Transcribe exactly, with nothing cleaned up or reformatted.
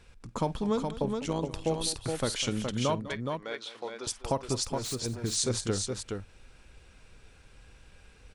The compliment, compliment of John Thorpe's affection did not make amends for this thoughtlessness in his sister.